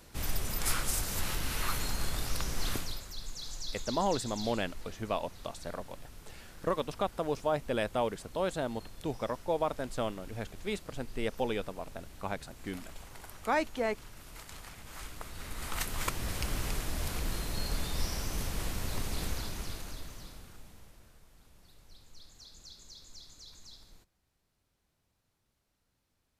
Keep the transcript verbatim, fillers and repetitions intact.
että mahdollisimman monen olisi hyvä ottaa se rokote. Rokotuskattavuus vaihtelee taudista toiseen, mutta tuhkarokkoa varten se on noin yhdeksänkymmentäviisi prosenttia ja poliota varten kahdeksankymmentä. Kaikki ei...